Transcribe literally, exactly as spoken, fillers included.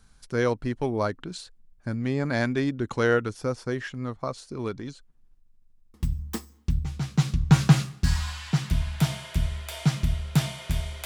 Stale people liked us, and me and Andy declared a cessation of hostilities.